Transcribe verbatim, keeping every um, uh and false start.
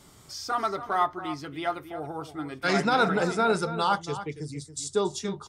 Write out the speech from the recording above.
some of the properties of the other four horsemen. That he's not. He's not as obnoxious because he's still too